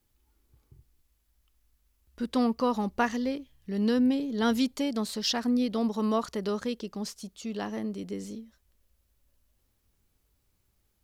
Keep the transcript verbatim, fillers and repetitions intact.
Peut-on encore en parler, le nommer, l'inviter dans ce charnier d'ombre morte et dorée qui constitue l'arène des désirs?